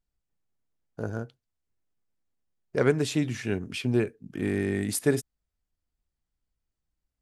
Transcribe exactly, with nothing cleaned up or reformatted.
Aha. Ya ben de şey düşünüyorum. Şimdi e, ister